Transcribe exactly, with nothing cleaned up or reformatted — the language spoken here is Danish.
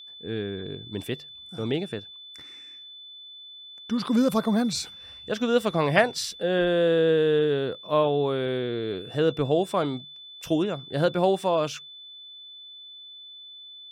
Øh, men fedt. Det var ja. mega fedt. Du skulle videre fra Kong Hans. Jeg skulle videre fra Kong Hans, øh, og øh, havde behov for en, troede jeg, jeg havde behov for at